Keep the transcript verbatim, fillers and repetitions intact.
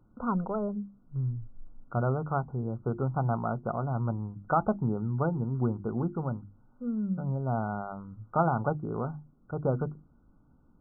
thành của em. Ừ. Còn đối với Khoa thì sự trong xanh nằm ở chỗ là mình có trách nhiệm với những quyền tự quyết của mình. Ừ. Có nghĩa là có làm có chịu á, có chơi có